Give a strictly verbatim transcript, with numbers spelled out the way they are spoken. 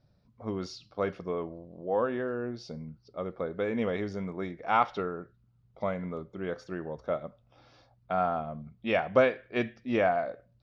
who was played for the Warriors and other players. But anyway, he was in the league after playing in the three by three World Cup. Um, yeah, but it, yeah,